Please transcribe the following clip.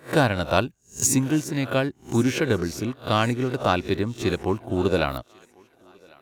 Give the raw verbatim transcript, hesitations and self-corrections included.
ഇക്കാരണത്താൽ സിംഗിൾസിനേക്കാൾ പുരുഷ ഡബിൾസിൽ കാണികളുടെ താൽപര്യം ചിലപ്പോൾ കൂടുതലാണ്.